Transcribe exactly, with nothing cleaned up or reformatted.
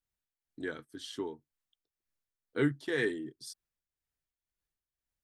Yeah, for sure. Okay.